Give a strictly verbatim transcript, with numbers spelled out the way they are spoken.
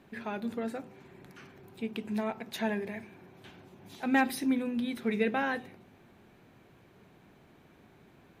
दिखा दूँ थोड़ा सा कि कितना अच्छा लग रहा है। अब मैं आपसे मिलूँगी थोड़ी देर बाद।